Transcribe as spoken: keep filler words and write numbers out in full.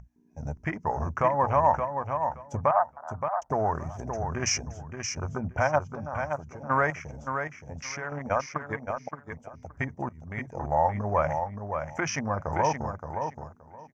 and the people who call it home. Call it home. It's about, it's about stories and traditions that have been passed and passed for generations, and sharing unforgettable moments with the people you meet along the way. Fishing like a local.